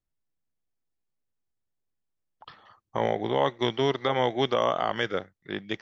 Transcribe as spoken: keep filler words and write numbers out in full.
هو موضوع الجذور ده موجود، اه أعمدة يديك